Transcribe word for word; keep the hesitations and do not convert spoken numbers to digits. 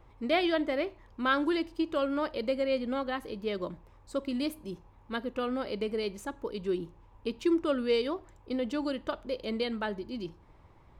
nde yontere ma ngule kiki tolno e degré ji nogas e jeegom soki lesɗi maki tolno e degré ji sappo e joyi e cimtol weeyo ina jogori toɓɗe e nden balɗe ɗiɗi